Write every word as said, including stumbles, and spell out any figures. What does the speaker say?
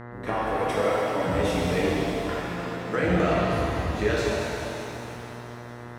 Cop a truck on S U V. Rainbow, just